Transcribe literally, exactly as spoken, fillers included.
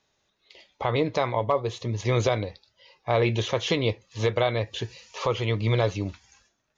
Pamiętam obawy z tym związane, ale i doświadczenie zebrane przy tworzeniu gimnazjum.